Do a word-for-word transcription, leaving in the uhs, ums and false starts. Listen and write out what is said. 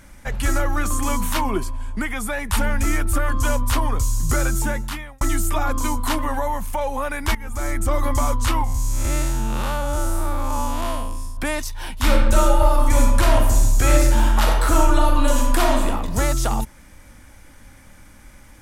And that wrist look foolish. Niggas ain't turned here, turned up tuna. Better check in when you slide through Cuban. Roll four hundred niggas, I ain't talking about you. Bitch, you throw off your ghost. Bitch, I cool off another cozy. I'm rich off.